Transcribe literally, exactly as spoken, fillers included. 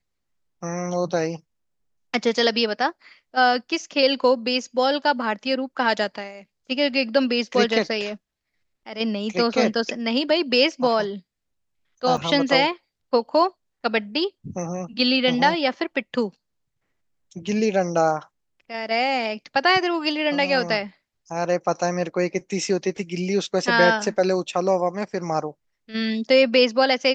हम्म वो तो है ही। अच्छा चल अब ये बता, अ, किस खेल को बेसबॉल का भारतीय रूप कहा जाता है? ठीक है, एकदम बेसबॉल जैसा ही क्रिकेट। है। अरे नहीं तो सुन तो क्रिकेट। सुन, नहीं भाई हाँ बेसबॉल। तो हाँ हाँ, ऑप्शंस बताओ। है, खो खो, कबड्डी, हम्म गिल्ली डंडा हम्म या फिर पिट्ठू। गिल्ली डंडा। करेक्ट, पता है तेरे को गिल्ली डंडा क्या होता है? हम्म अरे पता है मेरे को, एक इतनी सी होती थी गिल्ली, उसको ऐसे बैट से हाँ। पहले उछालो हवा में फिर मारो। हम्म तो ये बेसबॉल ऐसे